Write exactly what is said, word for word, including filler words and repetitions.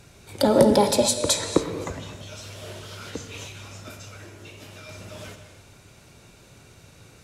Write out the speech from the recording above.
go and get it.